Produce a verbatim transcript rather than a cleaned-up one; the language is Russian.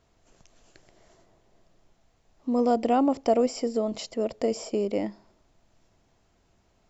мылодрама второй сезон четвертая серия